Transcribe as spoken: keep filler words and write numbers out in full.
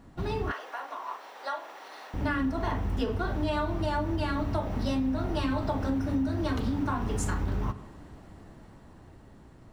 ไม่ไหวป้าหมอแล้วนางก็แบบเดี๋ยวก็แง้วแง้วแง้วตกเย็นก็แง้วตกกลางคืนก็แง้วยิ่งตอนติดสัตว์นะหมอ